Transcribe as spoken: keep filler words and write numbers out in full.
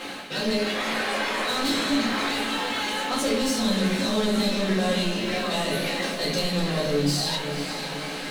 Okay. Um, I'll take this one. I want to thank everybody at, at Daniel Brothers.